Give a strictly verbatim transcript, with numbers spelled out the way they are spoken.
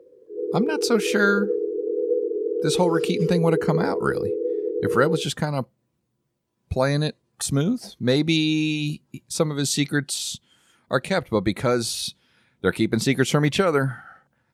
I'm not so sure this whole Rakitin thing would have come out, really. If Red was just kind of playing it smooth, maybe some of his secrets are kept, but because they're keeping secrets from each other,